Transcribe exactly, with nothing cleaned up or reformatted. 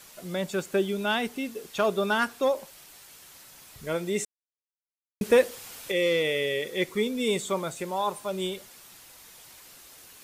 Manchester United. Ciao Donato, grandissimo. E, e quindi insomma siamo orfani